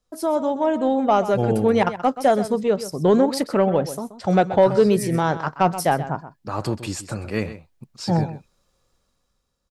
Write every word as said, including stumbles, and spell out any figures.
맞아, 너 말이 너무 맞아. 그 돈이 어, 아깝지 않은 소비였어. 너는 혹시 그런 거 있어? 정말 거금이지만 사실 아깝지 않다. 나도 비슷한 게 지금 어.